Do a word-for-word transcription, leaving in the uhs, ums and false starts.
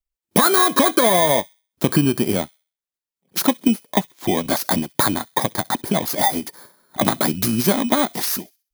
Panna Cotta, verkündete er. Es kommt nicht oft vor, dass eine Panna Cotta Applaus erhält, aber bei dieser war es so.